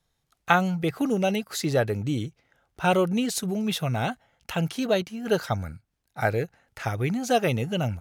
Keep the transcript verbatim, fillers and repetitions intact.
आं बेखौ नुनानै खुसि जादों दि भारतनि सुबुं मिशनआ थांखि बायदि रोखामोन आरो थाबैनो जागायनो गोनांमोन।